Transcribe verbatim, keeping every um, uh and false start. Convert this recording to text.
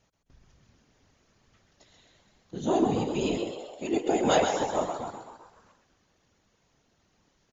Зомби, бей или поймай собаку.